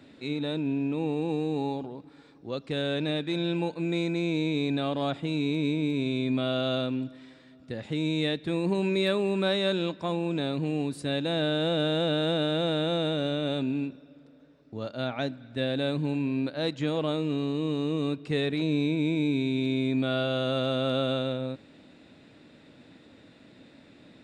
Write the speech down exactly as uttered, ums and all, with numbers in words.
إلى النور وكان بالمؤمنين رحيما تحيتهم يوم يلقونه سلام وأعد لهم أجرا كريما.